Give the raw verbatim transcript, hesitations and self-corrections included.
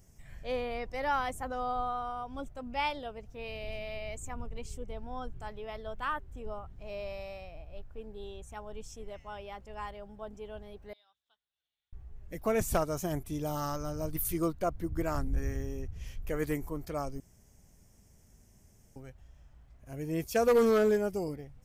E però è stato molto bello perché siamo cresciute molto a livello tattico e, e quindi siamo riuscite poi a giocare un buon girone di playoff. E qual è stata, senti, la, la, la difficoltà più grande che avete incontrato? Avete iniziato con un allenatore?